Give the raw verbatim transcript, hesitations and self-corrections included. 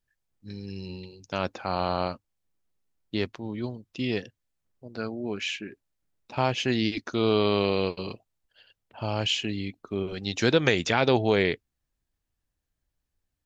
嗯，那它也不用电，放在卧室。它是一个，它是一个，你觉得每家都会